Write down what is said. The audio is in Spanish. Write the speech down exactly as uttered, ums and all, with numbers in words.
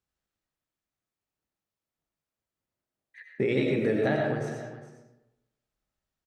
Sí, hay que intentar, pues.